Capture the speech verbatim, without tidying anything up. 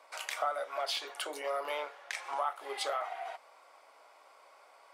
Holla at my shit too, you know what I mean? I'm rocking with y'all.